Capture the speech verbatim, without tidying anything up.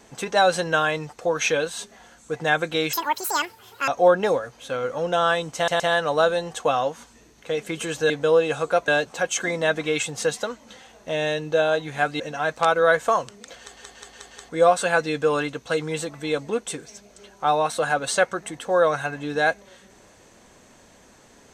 two thousand nine Porsches with navigation or P C M uh, or newer, so oh nine, ten, eleven, twelve. Okay, it features the ability to hook up the touchscreen navigation system, and uh, you have the, an iPod or iPhone. We also have the ability to play music via Bluetooth. I'll also have a separate tutorial on how to do that